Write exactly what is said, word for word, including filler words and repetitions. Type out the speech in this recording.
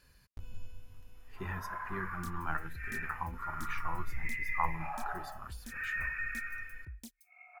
He has appeared on numerous Gator homecoming shows and his own Christmas special.